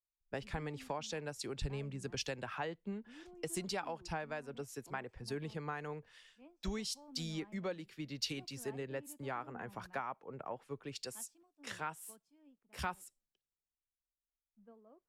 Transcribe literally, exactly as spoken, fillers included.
Weil ich kann mir nicht vorstellen, dass die Unternehmen diese Bestände halten. Es sind ja auch teilweise, das ist jetzt meine persönliche Meinung, durch die Überliquidität, die es in den letzten Jahren einfach gab und auch wirklich das krass, krass